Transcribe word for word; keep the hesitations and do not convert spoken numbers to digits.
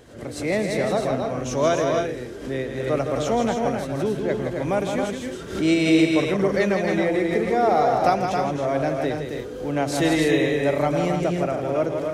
Residencia, ¿verdad? Con, con los hogares de, de todas las personas, con las industrias, con los comercios. Y, por ejemplo, en la movilidad eléctrica estamos llevando adelante una serie de herramientas para poder